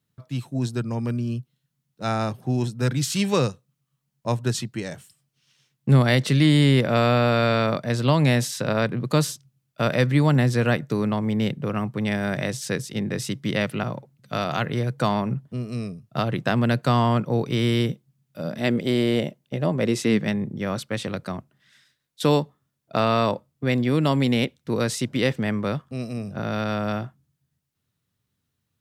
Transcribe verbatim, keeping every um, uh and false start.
who is the nominee, uh, who's the receiver of the C P F? No, actually, uh, as long as uh, because uh, everyone has a right to nominate dorang punya assets in the C P F lah, uh, R A account, uh, retirement account, O A, uh, M A, you know, Medisave and your special account. So, uh, when you nominate to a C P F member, uh,